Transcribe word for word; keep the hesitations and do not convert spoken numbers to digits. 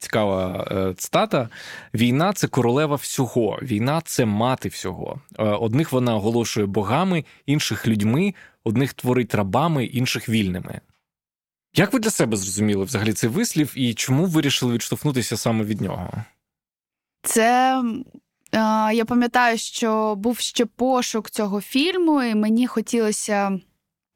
цікава цитата. «Війна – це королева всього. Війна – це мати всього. Одних вона оголошує богами, інших – людьми, одних творить рабами, інших – вільними». Як ви для себе зрозуміли взагалі цей вислів і чому вирішили відштовхнутися саме від нього? Це... Я пам'ятаю, що був ще пошук цього фільму, і мені хотілося